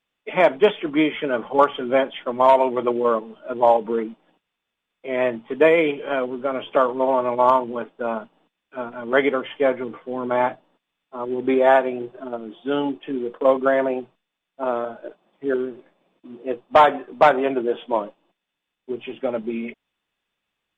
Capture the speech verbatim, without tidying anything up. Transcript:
have distribution of horse events from all over the world of all breeds. And today uh, we're going to start rolling along with uh, a regular scheduled format. Uh, we'll be adding uh, Zoom to the programming uh, here by by the end of this month, which is going to be